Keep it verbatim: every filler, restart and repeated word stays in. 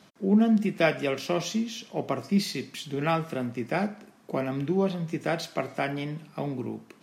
Una entitat i els socis o partícips d'una altra entitat quan ambdues entitats pertanyin a un grup.